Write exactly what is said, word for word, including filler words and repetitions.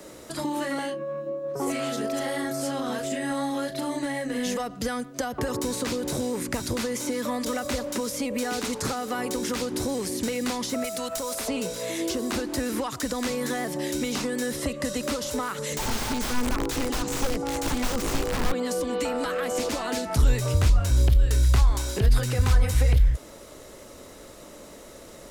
Je vois bien que t'as peur qu'on se retrouve, car trouver c'est rendre la perte possible. Y'a du travail donc je retrousse mes manches et mes doutes aussi. Je ne peux te voir que dans mes rêves, mais je ne fais que des cauchemars. Si je suis un art, tu es la scène. Si aussi une sont des marins, c'est quoi le truc? Le truc est magnifique.